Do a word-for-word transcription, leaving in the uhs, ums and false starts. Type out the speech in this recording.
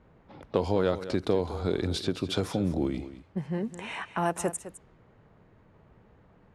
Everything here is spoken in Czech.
toho, jak tyto instituce fungují. Mm-hmm. Ale před